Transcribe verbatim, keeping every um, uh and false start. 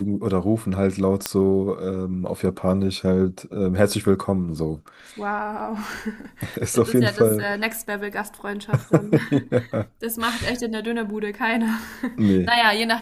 oder rufen halt laut so ähm, auf Japanisch halt ähm, herzlich willkommen so. Wow. Ist Das auf ist jeden ja das Fall. äh, Next Level Gastfreundschaft dann. Ja. Das macht echt in der Dönerbude keiner. Nee. Naja, je nach